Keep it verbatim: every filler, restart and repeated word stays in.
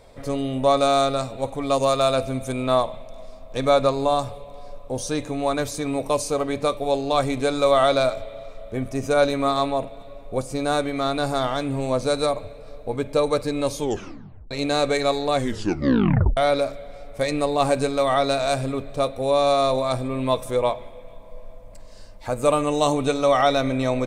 ضلالة وكل ضلالة في النار. عباد الله، أوصيكم ونفسي المقصر بتقوى الله جل وعلا، بامتثال ما أمر واجتناب ما نهى عنه وزجر، وبالتوبة النصوح والإنابة إلى الله سبحانه وتعالى، فإن الله جل وعلا أهل التقوى وأهل المغفرة. حذرنا الله جل وعلا من يوم